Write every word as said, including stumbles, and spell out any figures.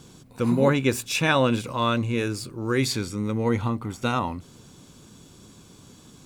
the more he gets challenged on his racism, the more he hunkers down.